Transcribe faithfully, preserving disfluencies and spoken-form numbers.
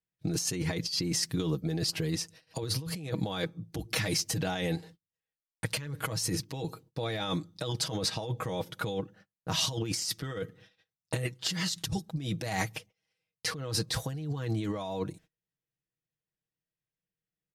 from the C H C School of Ministries. I was looking at my bookcase today and I came across this book by um, L. Thomas Holcroft called The Holy Spirit, and it just took me back to when I was a twenty-one-year-old.